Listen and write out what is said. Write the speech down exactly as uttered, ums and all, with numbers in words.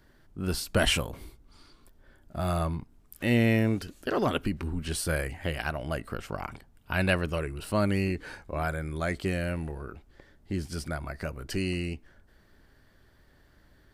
the special. Um, and there are a lot of people who just say, hey, I don't like Chris Rock. I never thought he was funny, or I didn't like him, or he's just not my cup of tea.